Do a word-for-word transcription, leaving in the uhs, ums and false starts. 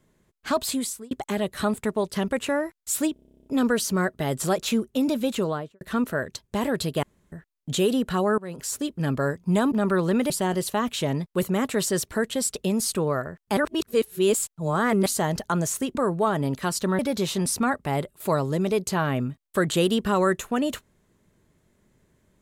Helps you sleep at a comfortable temperature? Sleep Number Smart Beds let you individualize your comfort better together. J D Power ranks Sleep Number num number limited satisfaction with mattresses purchased in-store. Enter one cent on the Sleeper One and Customer Edition Smart Bed for a limited time. For J D Power twenty